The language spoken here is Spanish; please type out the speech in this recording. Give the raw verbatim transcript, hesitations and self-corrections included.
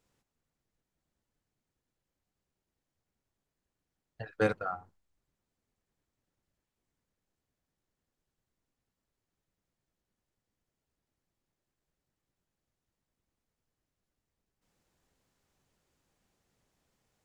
Es verdad.